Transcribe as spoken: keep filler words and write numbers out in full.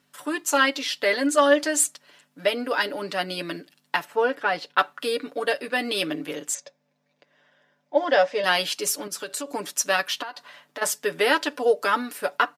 frühzeitig stellen solltest, wenn du ein Unternehmen erfolgreich abgeben oder übernehmen willst. Oder vielleicht ist unsere Zukunftswerkstatt das bewährte Programm für Ab-